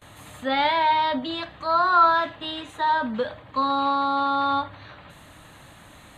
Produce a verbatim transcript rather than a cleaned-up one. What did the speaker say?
Sabiqati sabqa.